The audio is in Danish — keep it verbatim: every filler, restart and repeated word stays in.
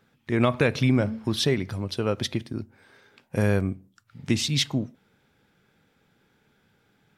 Det er jo nok der, klima hovedsageligt kommer til at være beskæftiget. Øh, hvis I skulle